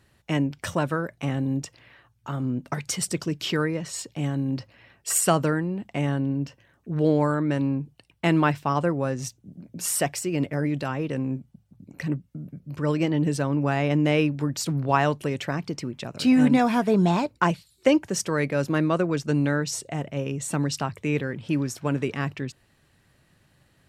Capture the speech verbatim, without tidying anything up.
and clever and um, artistically curious and Southern and warm. And, and my father was sexy and erudite and kind of brilliant in his own way. And they were just wildly attracted to each other. Do you and know how they met? I think the story goes, my mother was the nurse at a summer stock theater, and he was one of the actors.